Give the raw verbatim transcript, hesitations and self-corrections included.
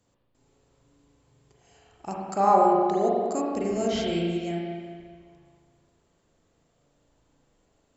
аккаунт окко приложение